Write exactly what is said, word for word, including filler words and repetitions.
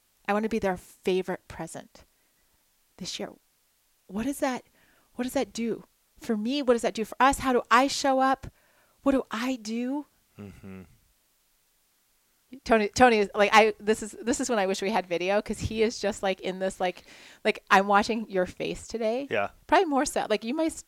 I want to be their favorite present this year. What does that, what does that do for me? What does that do for us? How do I show up? What do I do? Mm-hmm. Tony, Tony is like, I, this is, this is when I wish we had video, cause he is just like in this, like, like I'm watching your face today. Yeah. Probably more so. Like you might,